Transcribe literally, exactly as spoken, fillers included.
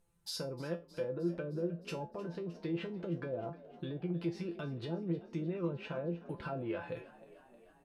Sir मैं पैदल पैदल चौपड़ से स्टेशन तक गया, लेकिन किसी अनजान व्यक्ति ने वह शायद उठा लिया है।